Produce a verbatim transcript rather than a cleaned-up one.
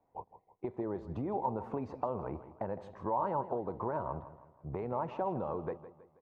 If there is dew on the fleece only, and it's dry on all the ground, then I shall know that